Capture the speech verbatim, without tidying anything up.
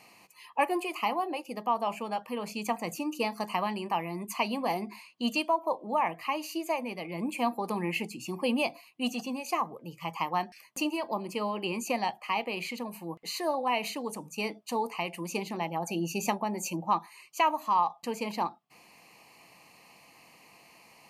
而根据台湾媒体的报道说呢，佩洛西将在今天和台湾领导人蔡英文以及包括吴尔开西在内的人权活动人士举行会面，预计今天下午离开台湾。今天我们就连线了台北市政府涉外事务总监周台竹先生来了解一些相关的情况。下午好，周先生。